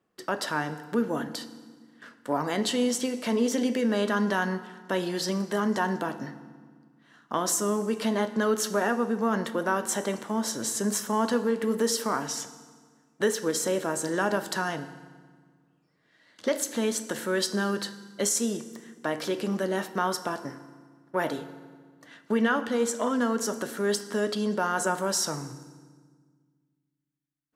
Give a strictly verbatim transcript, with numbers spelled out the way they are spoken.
or time we want. Wrong entries can easily be made undone by using the Undone button. Also, we can add notes wherever we want without setting pauses, since Photo will do this for us. This will save us a lot of time. Let's place the first note, a C, by clicking the left mouse button. Ready. We now place all notes of the first thirteen bars of our song.